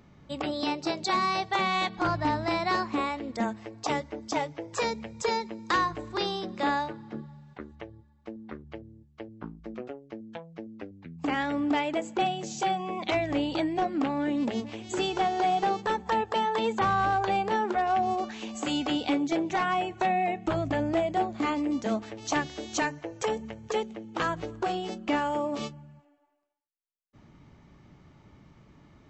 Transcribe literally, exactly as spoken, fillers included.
The engine driver pulled the little handle. Chug, chug, toot, toot, off we go. Down by the station early in the morning, see the little buffer bellies all in a row. See the engine driver pull the little handle. Chug, chug, toot, toot, off we go.